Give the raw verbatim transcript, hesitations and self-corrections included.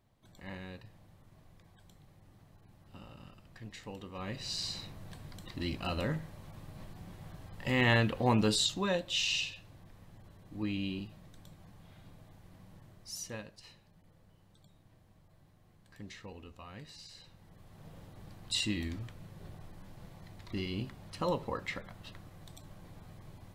add uh, control device to the other. And on the switch, we set control device to the teleport trap.